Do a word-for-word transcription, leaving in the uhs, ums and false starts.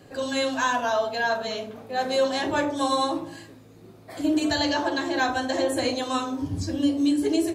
Kung ngayong araw, grabe. Grabe yung effort mo. Hindi talaga ako nahirapan dahil sa inyo, ma'am. Sinisip